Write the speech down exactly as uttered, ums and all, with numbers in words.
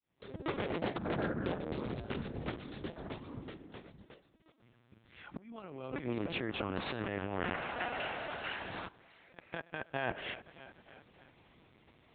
We want to welcome you to church on a Sunday morning.